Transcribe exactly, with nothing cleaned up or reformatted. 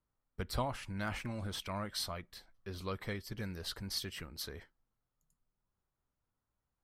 Batoche National Historic Site is located in this constituency.